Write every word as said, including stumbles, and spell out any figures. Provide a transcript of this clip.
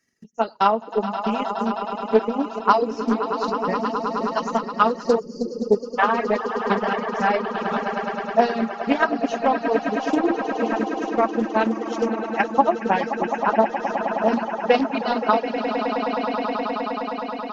Auch um diesen Beruf auszuüben, das dann auch so zu betreiben an einer Zeit. Ähm, wir haben gesprochen über die Schule, wir haben gesprochen, wann die Schule erfolgreich ist, aber ähm, wenn wir dann auch